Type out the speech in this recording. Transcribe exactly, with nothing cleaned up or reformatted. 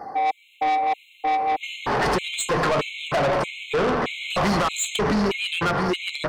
Chtěl kvalita, nabíjá, nabíjá,